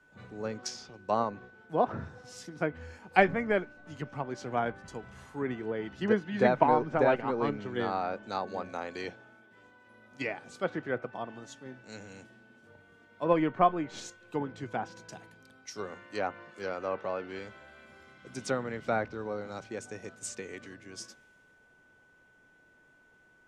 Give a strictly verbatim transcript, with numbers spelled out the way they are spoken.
Lynx bomb. Well, seems like I think that he could probably survive until pretty late. He was using definitely, bombs at like one hundred. Not, not one ninety. Yeah, especially if you're at the bottom of the screen. Mm-hmm. Although you're probably going too fast to attack. True. Yeah. Yeah, that'll probably be a determining factor whether or not he has to hit the stage or just